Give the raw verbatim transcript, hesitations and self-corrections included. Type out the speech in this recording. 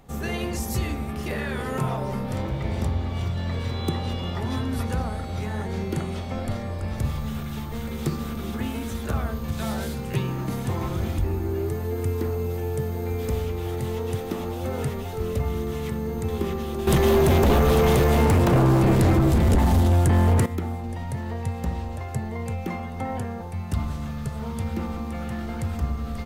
Things to care of. One's dark and deep. Reads dark, dark dreams for you.